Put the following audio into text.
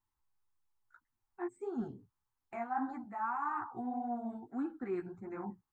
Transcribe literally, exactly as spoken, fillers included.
Assim, ela me dá o, o emprego, entendeu?